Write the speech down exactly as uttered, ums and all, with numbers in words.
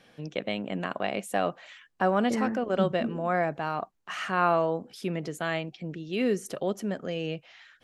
giving in that way. So I want to yeah. talk a little mm-hmm. bit more about how human design can be used to ultimately